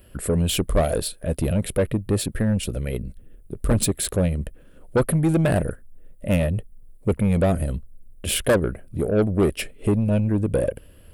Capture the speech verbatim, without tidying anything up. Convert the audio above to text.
From his surprise at the unexpected disappearance of the maiden, the prince exclaimed, "What can be the matter?" and, looking about him, discovered the old witch hidden under the bed.